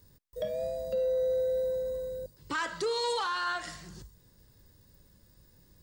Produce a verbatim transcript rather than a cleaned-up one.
פתוח!